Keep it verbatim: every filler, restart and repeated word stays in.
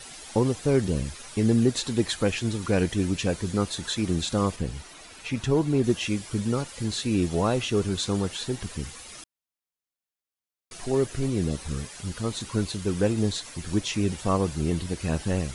On the third day, in the midst of expressions of gratitude which I could not succeed in stopping, she told me that she could not conceive why I showed her so much sympathy. Poor opinion of her in consequence of the readiness with which she had followed me into the café.